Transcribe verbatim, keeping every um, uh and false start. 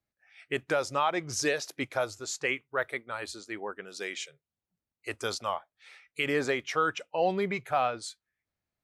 It does not exist because the state recognizes the organization. It does not. It is a church only because